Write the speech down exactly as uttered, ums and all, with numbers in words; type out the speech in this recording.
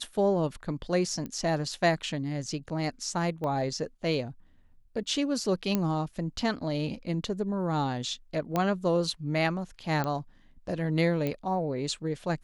full of complacent satisfaction as he glanced sidewise at Thea, but she was looking off intently into the mirage at one of those mammoth cattle that are nearly always reflected